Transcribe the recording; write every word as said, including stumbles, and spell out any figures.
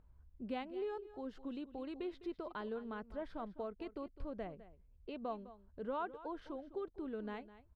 ganglion কোষগুলি পরিবেষ্টিত আলোর মাত্রা সম্পর্কে তথ্য দেয় এবং রড ও শঙ্কুর তুলনায়